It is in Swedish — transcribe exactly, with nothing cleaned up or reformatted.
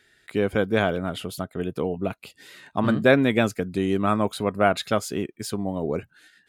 Freddy här i den här så snackar vi lite Oblak. Ja, men mm. den är ganska dyr, men han har också varit världsklass i, i så många år.